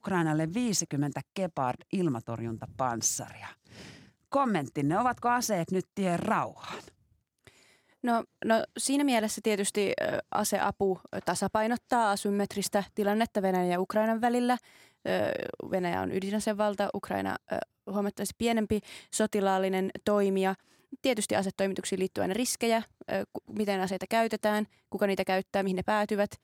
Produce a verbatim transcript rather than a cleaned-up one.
Ukrainalle viisikymmentä Gepard-ilmatorjuntapanssaria. Kommenttinne, ovatko aseet nyt tie rauhaan? No, no siinä mielessä tietysti aseapu tasapainottaa asymmetristä tilannetta Venäjän ja Ukrainan välillä. Venäjä on ydinasevalta, Ukraina huomattavasti pienempi sotilaallinen toimija. Tietysti asetoimituksiin liittyy aina riskejä, miten aseita käytetään, kuka niitä käyttää, mihin ne päätyvät.